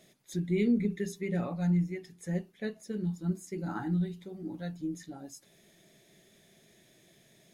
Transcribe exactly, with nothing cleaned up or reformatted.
Zudem gibt es weder organisierte Zeltplätze noch sonstige Einrichtungen oder Dienstleistungen.